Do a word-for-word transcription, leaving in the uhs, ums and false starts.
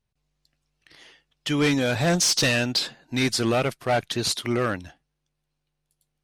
Doing a handstand needs a lot of practice to learn.